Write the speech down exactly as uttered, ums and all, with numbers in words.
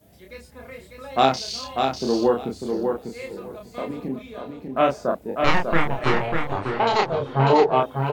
Us, us, for the workers, for the workers, for the workers. Uh, we can, uh, we can. Us up there, us up there.